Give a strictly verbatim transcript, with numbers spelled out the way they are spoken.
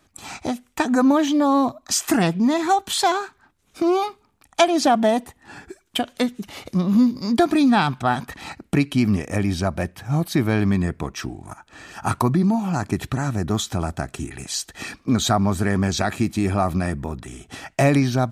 Tak možno stredného psa? Hm? Elizabeth? Čo? Dobrý nápad, prikývne Elizabeth, hoci veľmi nepočúva. Ako by mohla, keď práve dostala taký list. Samozrejme zachytí hlavné body. Elizabeth